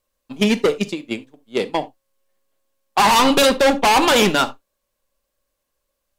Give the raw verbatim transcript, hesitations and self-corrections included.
hi te ichi ding thu ye mo ahang bel to pa mai na